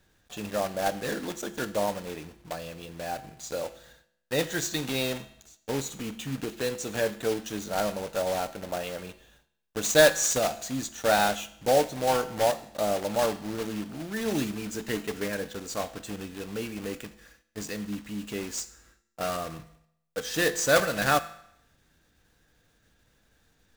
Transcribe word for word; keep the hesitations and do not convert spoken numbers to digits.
Ginger on Madden. There, it looks like they're dominating Miami in Madden. So, an interesting game. It's supposed to be two defensive head coaches, and I don't know what the hell happened to Miami. Brissett sucks. He's trash. Baltimore, Mar, uh, Lamar really, really needs to take advantage of this opportunity to maybe make it his M V P case. Um, but shit, seven and a half.